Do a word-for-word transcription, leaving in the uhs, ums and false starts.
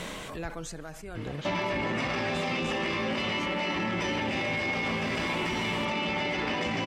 La conservación. La conservación.